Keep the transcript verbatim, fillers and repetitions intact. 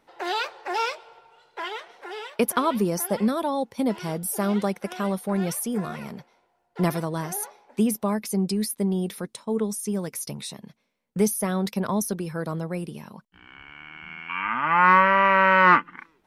It's obvious that not all pinnipeds sound like the California sea lion. Nevertheless, these barks induce the need for total seal extinction. This sound can also be heard on the radio.